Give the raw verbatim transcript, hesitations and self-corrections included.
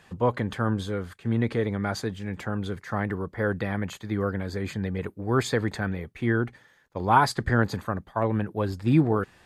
book in terms of communicating a message and in terms of trying to repair damage to the organization. They made it worse every time they appeared. The last appearance in front of Parliament was the worst.